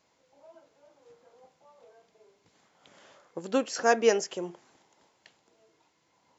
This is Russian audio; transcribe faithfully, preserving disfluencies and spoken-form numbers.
вдудь с хабенским